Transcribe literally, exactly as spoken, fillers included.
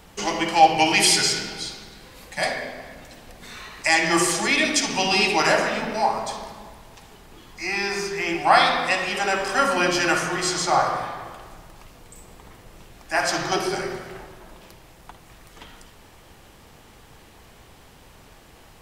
what we call belief systems, okay? And your freedom to believe whatever you want is a right and even a privilege in a free society. That's a good thing.